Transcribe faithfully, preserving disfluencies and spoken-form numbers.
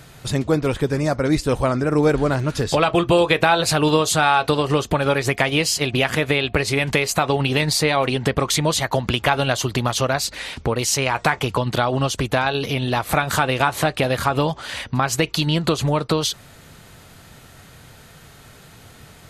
Los encuentros que tenía previsto Juan Andrés Ruber, buenas noches. Hola Pulpo, ¿qué tal? Saludos a todos los ponedores de calles. El viaje del presidente estadounidense a Oriente Próximo se ha complicado en las últimas horas por ese ataque contra un hospital en la Franja de Gaza que ha dejado más de quinientos muertos